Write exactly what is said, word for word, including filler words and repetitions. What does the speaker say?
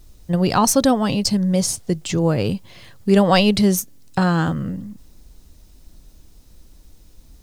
And we also don't want you to miss the joy. We don't want you to um,